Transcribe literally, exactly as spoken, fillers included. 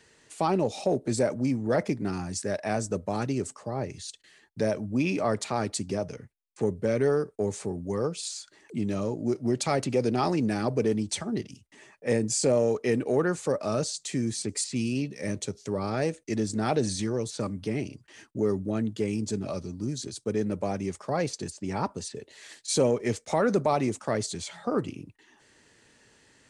final hope is that we recognize that as the body of Christ, that we are tied together for better or for worse. You know, we're tied together not only now, but in eternity. And so in order for us to succeed and to thrive, it is not a zero-sum game where one gains and the other loses. But in the body of Christ, it's the opposite. So if part of the body of Christ is hurting,